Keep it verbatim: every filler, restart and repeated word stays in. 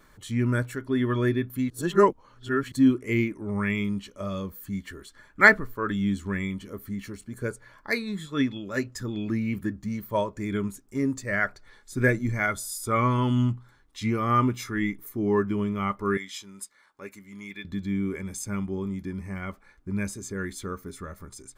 geometrically related features, do a range of features. And I prefer to use range of features because I usually like to leave the default datums intact so that you have some geometry for doing operations, like if you needed to do an assemble and you didn't have the necessary surface references.